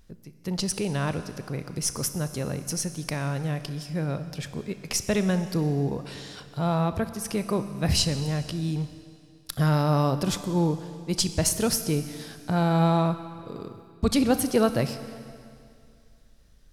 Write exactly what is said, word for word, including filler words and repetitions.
ten český národ je takový jakoby zkostnatělej, co se týká nějakých uh, trošku experimentů, a prakticky jako ve všem, nějaký uh, trošku větší pestrosti. Uh, po těch dvaceti letech